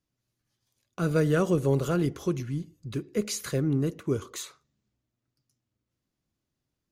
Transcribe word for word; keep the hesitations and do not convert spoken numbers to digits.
Avaya revendra les produits de Extreme Networks.